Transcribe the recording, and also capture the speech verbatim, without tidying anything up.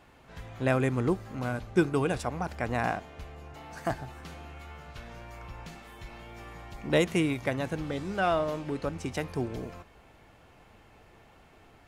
leo lên một lúc mà tương đối là chóng mặt cả nhà. Đấy thì cả nhà thân mến, uh, Bùi Tuấn chỉ tranh thủ